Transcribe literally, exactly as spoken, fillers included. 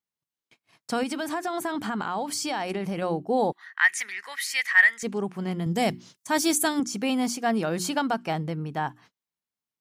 저희 집은 사정상 밤 아홉 시에 아이를 데려오고 아침 일곱 시에 다른 집으로 보내는데 사실상 집에 있는 시간이 열 시간밖에 안 됩니다.